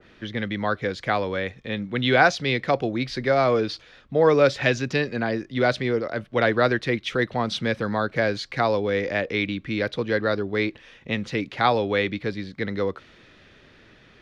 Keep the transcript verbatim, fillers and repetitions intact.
is going to be Marquez Callaway. And when you asked me a couple weeks ago, I was more or less hesitant. And I, you asked me, would, would I rather take Tre'Quan Smith or Marquez Callaway at A D P? I told you I'd rather wait and take Callaway because he's going to go